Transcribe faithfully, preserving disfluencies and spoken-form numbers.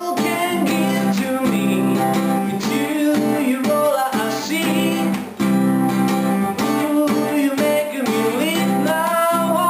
can give to me. You do your all I see. Ooh, you're making me live now.